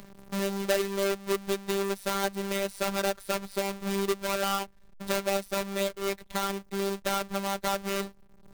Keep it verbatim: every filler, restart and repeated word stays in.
निंदई में बुद्ध दिन साँझ में शहरक सबसँ भीड़ वाला जगह सब में एक ठाम तीन टा धमाका भेल।